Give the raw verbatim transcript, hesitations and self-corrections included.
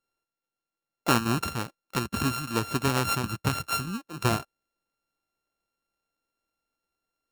En outre, elle préside la fédération du parti dans